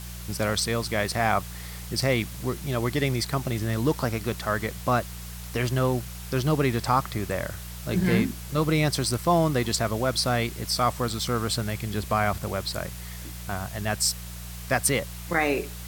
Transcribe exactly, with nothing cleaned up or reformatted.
that our sales guys have is, hey, we're you know we're getting these companies and they look like a good target, but there's no there's nobody to talk to there. Like mm-hmm. they nobody answers the phone. They just have a website. It's software as a service, and they can just buy off the website, uh, and that's that's it. Right.